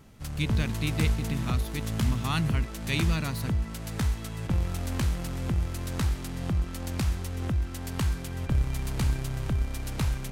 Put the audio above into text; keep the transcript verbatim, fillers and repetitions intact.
ਕਿ ਧਰਤੀ ਦੇ ਇਤਿਹਾਸ ਵਿੱਚ ਮਹਾਨ ਹੜ੍ਹ ਕਈ ਵਾਰ ਆ ਸਕਦੇ